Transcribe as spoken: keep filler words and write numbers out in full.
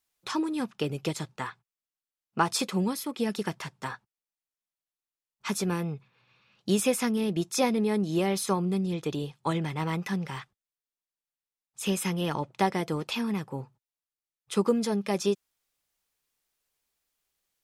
터무니없게 느껴졌다. 마치 동화 속 이야기 같았다. 하지만 이 세상에 믿지 않으면 이해할 수 없는 일들이 얼마나 많던가. 세상에 없다가도 태어나고 조금 전까지